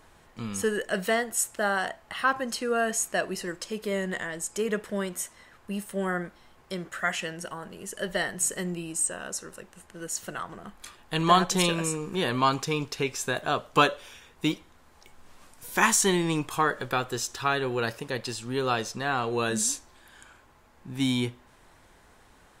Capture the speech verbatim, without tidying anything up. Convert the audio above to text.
Mm. So the events that happen to us that we sort of take in as data points, we form impressions on these events and these uh, sort of like this, this phenomena. And Montaigne, yeah, and Montaigne takes that up. But the fascinating part about this title, what I think I just realized now, was mm-hmm. the